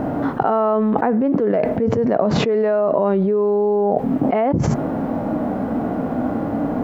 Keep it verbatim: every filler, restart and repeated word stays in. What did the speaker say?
um I've been to like places like Australia or U_S